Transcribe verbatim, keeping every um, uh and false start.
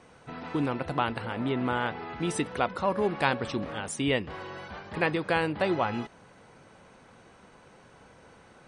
ผู้นำรัฐบาลทหารเมียนมามีสิทธิ์กลับเข้าร่วมการประชุมอาเซียนขณะเดียวกันไต้หวัน